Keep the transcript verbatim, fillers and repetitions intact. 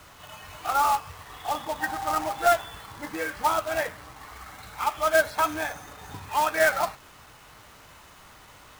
তারা অল্প কিছুক্ষণের মধ্যে মিছিল সহকারে আপনাদের সামনে আমাদের